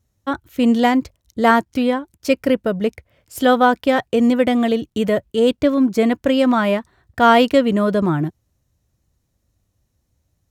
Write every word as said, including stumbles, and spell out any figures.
Finland, Latvia, check republic, Slovakia എന്നിവിടങ്ങളിൽ ഇത് ഏറ്റവും ജനപ്രിയമായ കായിക വിനോദമാണ്.